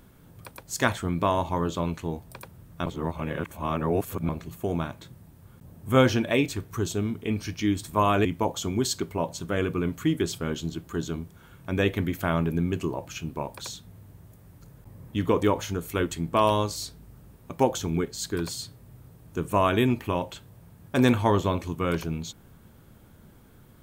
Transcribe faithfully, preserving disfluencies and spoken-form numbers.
Scatter and bar horizontal, and orthogonal format. Version eight of Prism introduced violently box and whisker plots available in previous versions of Prism, and they can be found in the middle option box. You've got the option of floating bars, a box and whiskers, the violin plot, and then horizontal versions.